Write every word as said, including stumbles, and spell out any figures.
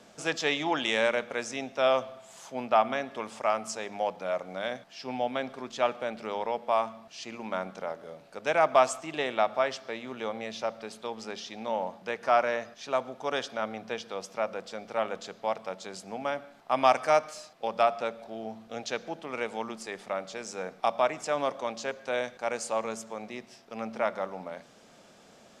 zece iulie reprezintă fundamentul Franței moderne și un moment crucial pentru Europa și lumea întreagă. Căderea Bastilei la paisprezece iulie o mie șapte sute optzeci și nouă, de care și la București ne amintește o stradă centrală ce poartă acest nume, a marcat odată cu începutul Revoluției franceze apariția unor concepte care s-au răspândit în întreaga lume.